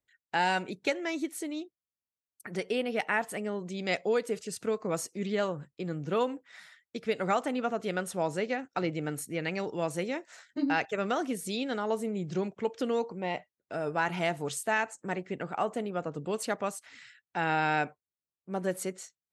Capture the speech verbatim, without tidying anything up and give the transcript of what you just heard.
Um, ik ken mijn gidsen niet. De enige aartsengel die mij ooit heeft gesproken was Uriel in een droom. Ik weet nog altijd niet wat dat die mens wou zeggen. Allee, die mens, die een engel wou zeggen. Mm-hmm. Uh, ik heb hem wel gezien en alles in die droom klopte ook met uh, waar hij voor staat. Maar ik weet nog altijd niet wat dat de boodschap was. Uh, maar that's it.